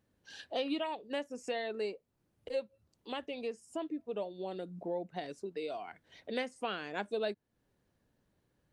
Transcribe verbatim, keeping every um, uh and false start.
And you don't necessarily, if my thing is, some people don't want to grow past who they are, and that's fine. I feel like